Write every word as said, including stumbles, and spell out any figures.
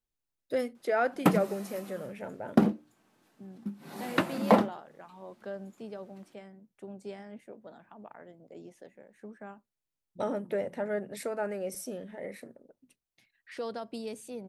对，只要递交工签就能上班。嗯，但是毕业了，然后跟递交工签中间是不能上班的，你的意思是是不是？嗯，对，他说收到那个信还是什么的。收到毕业信